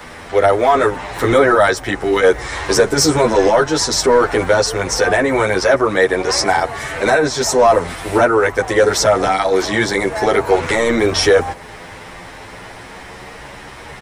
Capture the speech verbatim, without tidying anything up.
What I want to familiarize people with is that this is one of the largest historic investments that anyone has ever made into Snap. And that is just a lot of rhetoric that the other side of the aisle is using in political gamemanship.